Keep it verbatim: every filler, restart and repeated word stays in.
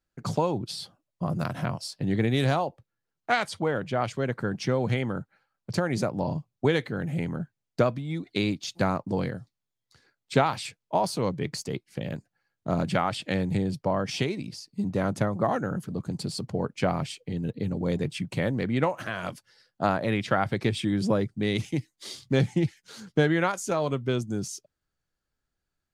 to close on that house, and you're going to need help. That's where Josh Whitaker, Joe Hamer, attorneys at law, Whitaker and Hamer, W H dot lawyer. Josh, also a big state fan. Uh, Josh and his bar Shady's in downtown Gardner. If you're looking to support Josh in, in a way that you can, maybe you don't have uh, any traffic issues like me. maybe, maybe you're not selling a business